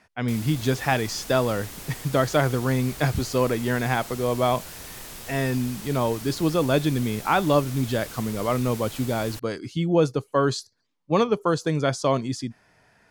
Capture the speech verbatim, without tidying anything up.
I mean, he just had a stellar Dark Side of the Ring episode a year and a half ago about. And, you know, this was a legend to me. I loved New Jack coming up. I don't know about you guys, but he was the first, one of the first things I saw in E C W